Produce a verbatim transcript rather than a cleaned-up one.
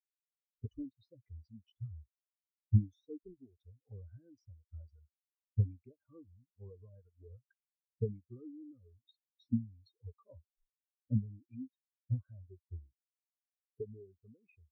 for twenty seconds each time. Use soap and water or a hand sanitizer. When you get home or arrive at work, when you blow your nose, sneeze or cough, and when you eat or handle food. For more information,